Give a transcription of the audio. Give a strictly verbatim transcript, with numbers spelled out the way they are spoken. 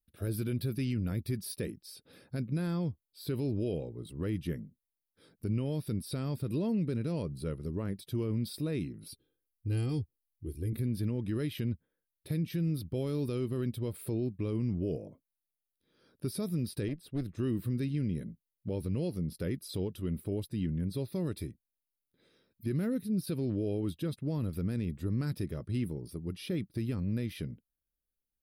President of the United States, and now civil war was raging. The North and South had long been at odds over the right to own slaves. Now, with Lincoln's inauguration, tensions boiled over into a full-blown war. The Southern states withdrew from the Union, while the Northern states sought to enforce the Union's authority. The American Civil War was just one of the many dramatic upheavals that would shape the young nation.